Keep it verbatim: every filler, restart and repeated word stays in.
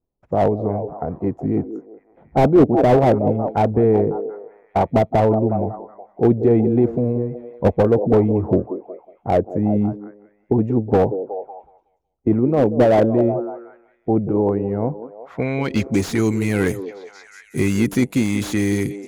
thousand eighty-eight. Abẹ́òkúta wà ní abẹ́ àpáta Olúmọ. Ó jẹ́ ilé fún ọ̀pọ̀lọpọ̀ ihò àti ojúbọ. Ìlú náà gbára lé odò Ọ̀yán fún ìpèsè omi rẹ̀, èyí tí kìí ṣe